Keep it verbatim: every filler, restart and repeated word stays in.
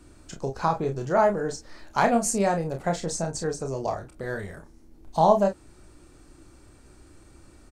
electrical copy of the drivers, I don't see adding the pressure sensors as a large barrier. All that